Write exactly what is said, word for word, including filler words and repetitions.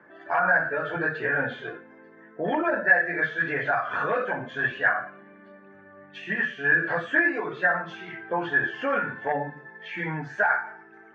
阿难得出的结论是，无论在这个世界上何种之香，其实它虽有香气，都是顺风熏散。